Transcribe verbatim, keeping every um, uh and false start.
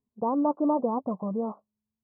弾幕まであとごびょう。